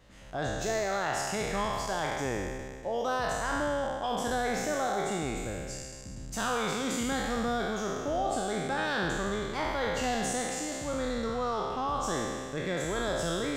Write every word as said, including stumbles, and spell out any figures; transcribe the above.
as J L S kick off Stag Do. All that and more on today's Celebrity Newsbeat. Towie's Lucy Mecklenburgh was reportedly banned from the F H N Sexiest Women in the World party because winner Talisa